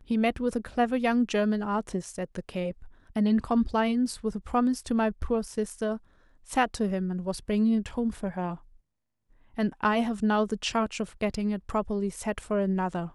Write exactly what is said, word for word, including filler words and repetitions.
He met with a clever young German artist at the Cape, and in compliance with a promise to my poor sister, said to him and was bringing it home for her. And I have now the charge of getting it properly set for another.